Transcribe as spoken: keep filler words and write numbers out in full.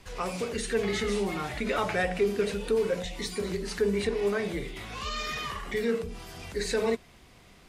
आपको इस कंडीशन में होना है, ठीक है। आप बैठ के भी कर सकते हो, इस तरीके इस कंडीशन में होना ये, ठीक है। इससे हमारी